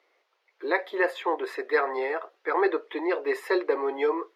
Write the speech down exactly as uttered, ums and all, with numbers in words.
L'alkylation de ces dernières permet d'obtenir des sels d'ammonium